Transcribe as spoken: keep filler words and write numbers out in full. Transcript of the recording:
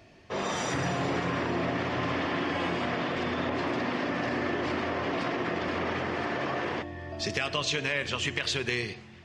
C'était intentionnel, j'en suis persuadé.